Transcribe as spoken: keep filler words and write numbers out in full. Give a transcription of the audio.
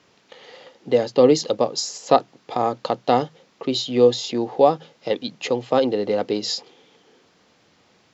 there are stories about Sat Pal Khattar Chris Yeo Siew Hua and Yip Cheong Fun in the database